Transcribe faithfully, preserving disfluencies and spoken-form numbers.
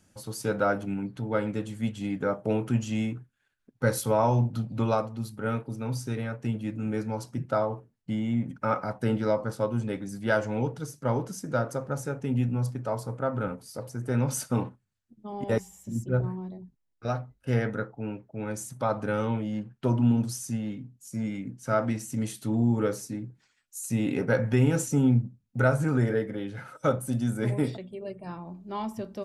sociedade muito ainda dividida, a ponto de o pessoal do, do lado dos brancos não serem atendidos no mesmo hospital que a- atende lá o pessoal dos negros. Eles viajam outras para outras cidades só para ser atendido no hospital só para brancos, só para você ter noção. E aí Nossa Senhora. ela quebra com, com esse padrão e todo mundo se, se, sabe, se mistura, se, se, é bem assim, brasileira a igreja, pode-se dizer. Poxa, que legal. Nossa, eu tô,